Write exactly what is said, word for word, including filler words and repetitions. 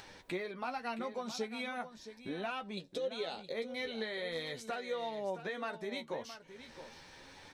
que el Málaga no conseguía la victoria en el eh, estadio de Martinicos.